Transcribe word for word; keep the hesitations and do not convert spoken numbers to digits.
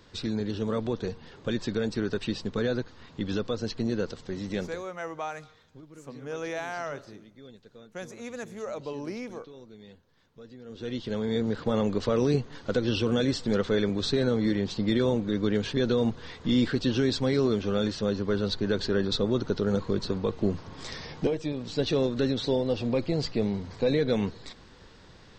Сильный режим работы. Полиция гарантирует общественный порядок и безопасность кандидатов в президенты. Владимиром Жарихиным и Мехманом Гафарлы, а также журналистами Рафаэлем Гусейновым, Юрием Снегиревым, Григорием Шведовым и Хатиджой Исмаиловым, журналистом азербайджанской редакции «Радио Свобода», который находится в Баку. Давайте сначала дадим слово нашим бакинским коллегам.